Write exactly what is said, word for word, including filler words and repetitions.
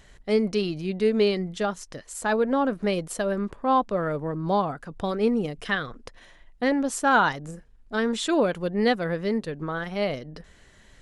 Indeed, you do me injustice. I would not have made so improper a remark upon any account, and besides, I am sure it would never have entered my head."